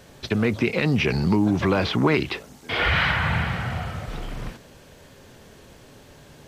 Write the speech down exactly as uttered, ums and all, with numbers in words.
to make the engine move less weight.